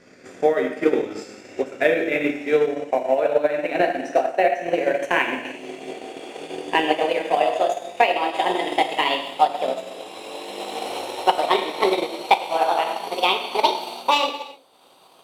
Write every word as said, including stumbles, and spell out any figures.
forty kilos without any fuel or oil or anything in it. And it's got a thirteen litre tank and like a litre of oil, so it's pretty much one hundred fifty-five odd kilos. Roughly one hundred fifty-four over with the gang, I think. Um,